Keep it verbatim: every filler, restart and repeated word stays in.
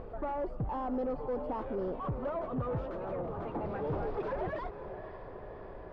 First uh, middle school track meet. No emotion.